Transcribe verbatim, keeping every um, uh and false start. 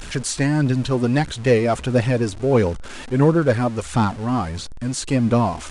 should stand until the next day after the head is boiled, in order to have the fat rise and skimmed off.